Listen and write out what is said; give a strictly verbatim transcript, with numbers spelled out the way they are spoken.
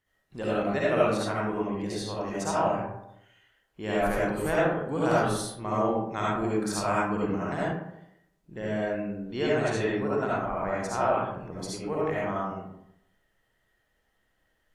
Dalam artian kalau misalkan gue mau bikin sesuatu yang salah, ya fair to fair, gue harus mau ngakuin kesalahan gue di mana, dan dia ngajarin gue tentang apa yang salah, gitu. Meskipun emang